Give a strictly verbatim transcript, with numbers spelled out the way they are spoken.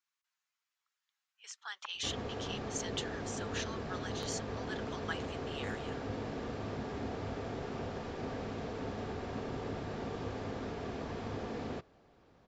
His plantation became a center of social, religious, and political life in the area.